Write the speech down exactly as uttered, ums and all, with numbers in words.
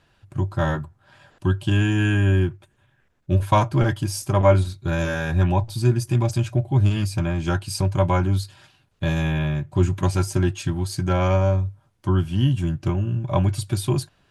para o cargo. Porque um fato é que esses trabalhos é, remotos eles têm bastante concorrência, né? Já que são trabalhos é, cujo processo seletivo se dá por vídeo, então há muitas pessoas